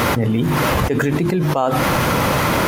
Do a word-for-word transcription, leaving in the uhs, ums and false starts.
Finally, the critical path